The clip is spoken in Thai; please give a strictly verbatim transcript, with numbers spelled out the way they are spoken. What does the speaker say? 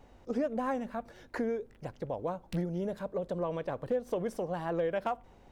เลือกได้นะครับคืออยากจะบอกว่าวิวนี้นะครับเราจำลองมาจากประเทศสวิตเซอร์แลนด์เลยนะครับ